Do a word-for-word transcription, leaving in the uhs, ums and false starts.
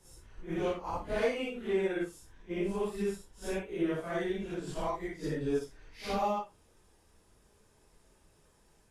With your obtaining clearance, Infosys sent in a filing to the stock exchanges, Shah